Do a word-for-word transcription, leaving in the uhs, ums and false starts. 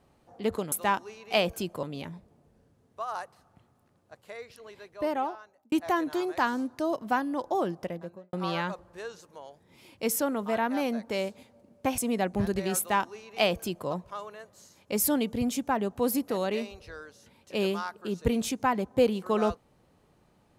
l'economista etico mia. Però di tanto in tanto vanno oltre l'economia e sono veramente pessimi dal punto di vista etico e sono i principali oppositori e il principale pericolo